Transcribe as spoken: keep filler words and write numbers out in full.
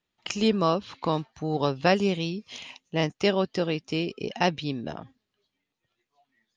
Klimov, comme pour Valérie, l'intériorité est abîme.